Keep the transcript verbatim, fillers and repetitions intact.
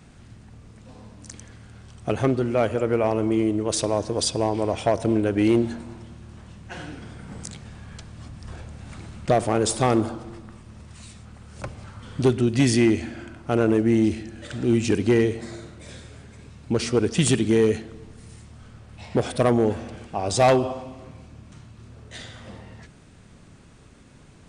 الحمد لله رب العالمين والصلاة والسلام على خاتم النبيين. در افغانستان د دودیزې عنعنوي لوی جرګې مشورتي جرګې محترمو اعضاو